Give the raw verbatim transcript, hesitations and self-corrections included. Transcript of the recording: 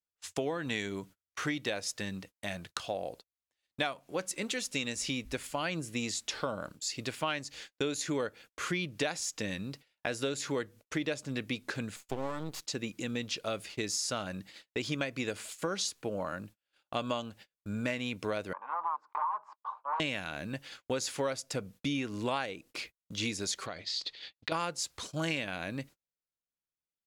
foreknew, predestined, and called. Now, what's interesting is he defines these terms. He defines those who are predestined as those who are predestined to be conformed to the image of his Son, that he might be the firstborn among many brethren. In other words, God's plan was for us to be like Jesus Christ. God's plan